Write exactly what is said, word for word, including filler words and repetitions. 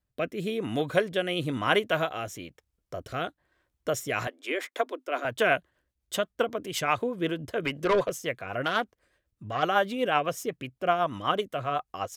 पतिः मुघल् जनैः मारितः आसीत्, तथा तस्याः ज्येष्ठपुत्रः च छत्रपतिशाहुविरुद्धविद्रोहस्य कारणात् बालाजीरावस्य पित्रा मारितः आसीत्।